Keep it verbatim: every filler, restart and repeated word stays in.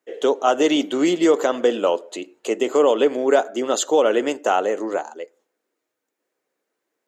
Aderì Duilio Cambellotti, che decorò le mura di una scuola elementare rurale.